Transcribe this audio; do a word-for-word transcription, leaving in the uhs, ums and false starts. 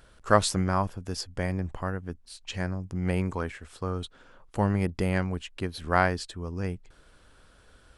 Across the mouth of this abandoned part of its channel, the main glacier flows, forming a dam which gives rise to a lake.